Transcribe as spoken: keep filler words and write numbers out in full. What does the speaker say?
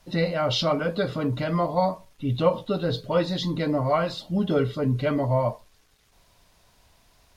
Er Charlotte von Caemmerer, die Tochter des preußischen Generals Rudolf von Caemmerer.